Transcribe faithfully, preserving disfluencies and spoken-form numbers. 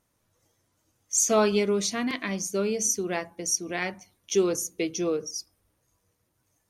سایه روشن اجزای صورت به صورت جز به جز